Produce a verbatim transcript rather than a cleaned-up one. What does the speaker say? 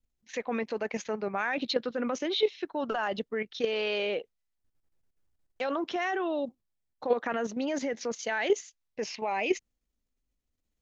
você comentou da questão do marketing, eu tô tendo bastante dificuldade, porque eu não quero colocar nas minhas redes sociais pessoais